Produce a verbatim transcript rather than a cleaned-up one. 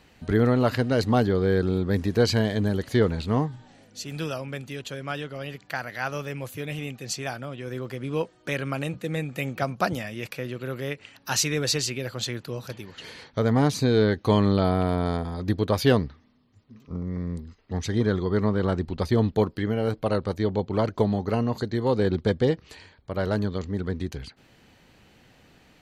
Primero en la agenda es mayo del veintitrés en elecciones, ¿no? Sin duda, un veintiocho de mayo que va a venir cargado de emociones y de intensidad, ¿no? Yo digo que vivo permanentemente en campaña y es que yo creo que así debe ser si quieres conseguir tus objetivos. Además, eh, con la Diputación, mmm, conseguir el gobierno de la Diputación por primera vez para el Partido Popular como gran objetivo del P P para el año dos mil veintitrés.